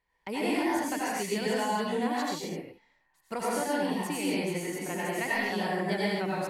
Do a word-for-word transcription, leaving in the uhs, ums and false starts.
A jeden nás pak styděl za domu návštěvy. V prostorné noci jej ze strany ztratí, ale hněvem vám